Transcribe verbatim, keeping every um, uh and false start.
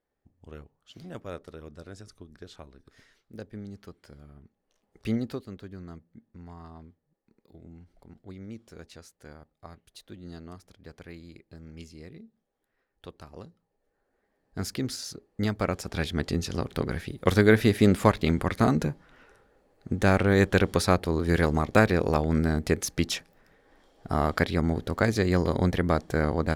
rău. Și nu neapărat rău, dar înseamnă că o greșeală. Da, pe mine tot, pe mine tot întotdeauna m-a uimit această aptitudine noastră de a trăi în mizerie totală. În schimb, neapărat să atragem atenție la ortografie. Ortografia fiind foarte importantă, dar este răpăsatul Viorel Mardare la un TED speech care eu am avut ocazia, el a întrebat